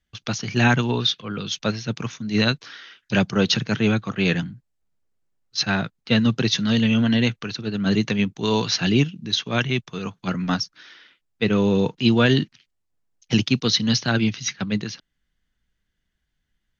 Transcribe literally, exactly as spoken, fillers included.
los pases largos o los pases a profundidad para aprovechar que arriba corrieran. O sea, ya no presionó de la misma manera, es por eso que el Madrid también pudo salir de su área y poder jugar más. Pero igual el equipo, si no estaba bien físicamente,